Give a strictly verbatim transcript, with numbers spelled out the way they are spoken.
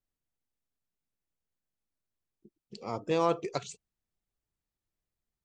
आते हैं और